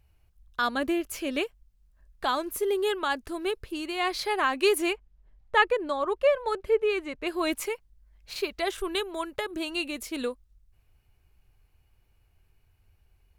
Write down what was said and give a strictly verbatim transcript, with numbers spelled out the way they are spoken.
আমাদের ছেলে কাউন্সেলিংয়ের মাধ্যমে ফিরে আসার আগে যে তাকে নরকের মধ্যে দিয়ে যেতে হয়েছে সেটা শুনে মনটা ভেঙে গেছিল।